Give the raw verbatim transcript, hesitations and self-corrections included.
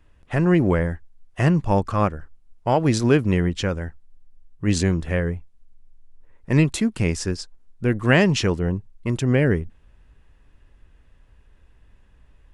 Henry Ware and Paul Cotter always lived near each other, resumed Harry. And in two cases, their grandchildren intermarried.